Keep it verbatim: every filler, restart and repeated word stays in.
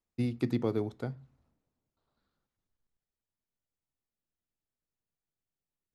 ¿Y qué tipo te gusta?